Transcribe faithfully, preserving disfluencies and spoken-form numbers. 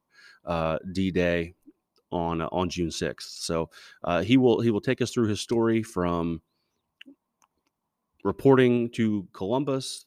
uh, D-Day on uh, on June sixth. So uh, he will he will take us through his story from reporting to Columbus